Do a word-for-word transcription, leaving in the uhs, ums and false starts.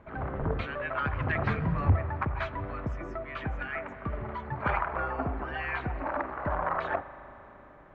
and an architecture firm in Commission called C C B Designs. Right now, I am